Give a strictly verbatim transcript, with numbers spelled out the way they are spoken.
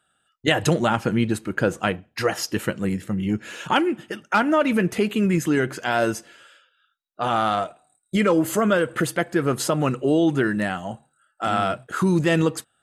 Yeah, don't laugh at me just because I dress differently from you. I'm I'm not even taking these lyrics as, uh, you know, from a perspective of someone older now, uh, mm. who then looks